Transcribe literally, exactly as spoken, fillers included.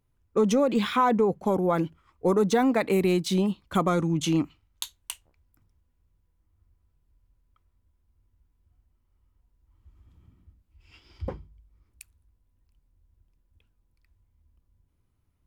ɗo jooɗi haa dow korwal, o ɗo janga ɗereeji kabaruuji.